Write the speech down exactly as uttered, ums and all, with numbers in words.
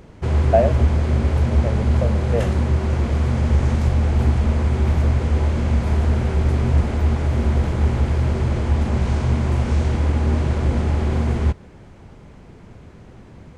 나요? 있었는데